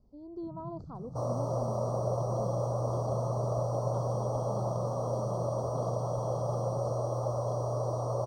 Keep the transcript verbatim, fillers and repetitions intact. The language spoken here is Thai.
นี่ดีมากเลยค่ะลูกค้าที่ทำ